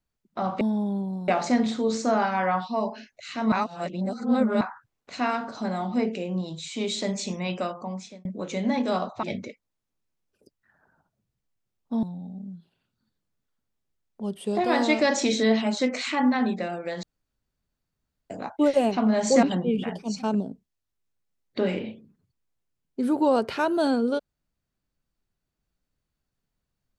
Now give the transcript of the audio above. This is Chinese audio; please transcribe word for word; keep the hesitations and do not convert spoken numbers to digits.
哦，表现出色啊，然后他们呃名的喝润，他可能会给你去申请那个工签，我觉得那个方便点。哦，我觉当然，这得个其实还是看那里的人他对，们的我觉得可以去看他们。对。如果他们乐